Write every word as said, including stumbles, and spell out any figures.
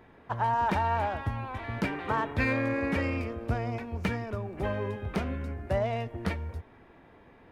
My dirty things in a woven bag.